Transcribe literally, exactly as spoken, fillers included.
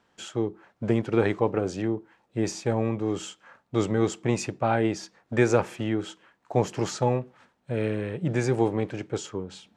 isso dentro da Recall Brasil. Esse é um dos, dos meus principais desafios, construção é, e desenvolvimento de pessoas.